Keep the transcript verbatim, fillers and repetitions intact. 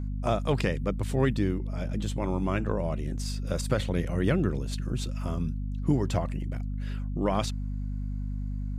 Uh, okay, but before we do, I, I just want to remind our audience, especially our younger listeners, um, who we're talking about. Ross